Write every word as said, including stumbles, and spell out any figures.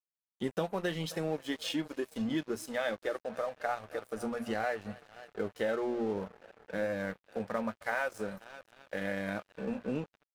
Então, quando a gente tem um objetivo definido, assim, ah, eu quero comprar um carro, eu quero fazer uma viagem, eu quero é, comprar uma casa, é, um, um,